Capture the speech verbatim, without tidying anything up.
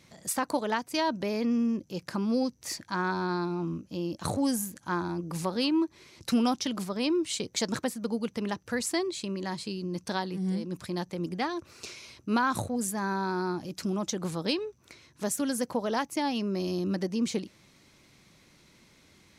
עשה קורלציה בין כמות אחוז הגברים, תמונות של גברים, כשאת מחפשת בגוגל את המילה person, שהיא מילה שהיא ניטרלית מבחינת מגדר, מה אחוז התמונות של גברים, ועשו לזה קורלציה עם מדדים של